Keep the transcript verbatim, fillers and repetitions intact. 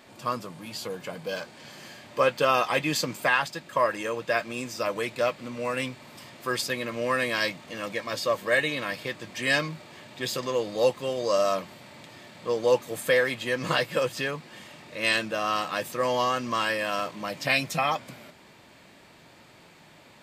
tons of research, I bet. But uh, I do some fasted cardio. What that means is I wake up in the morning, first thing in the morning, I you know get myself ready and I hit the gym, just a little local, uh, little local fairy gym that I go to, and uh, I throw on my uh, my tank top.